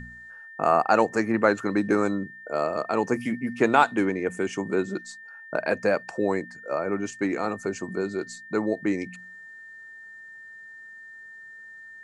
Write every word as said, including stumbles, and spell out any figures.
Uh, I don't think anybody's going to be doing, uh, I don't think you, you cannot do any official visits uh, at that point. Uh, it'll just be unofficial visits. There won't be any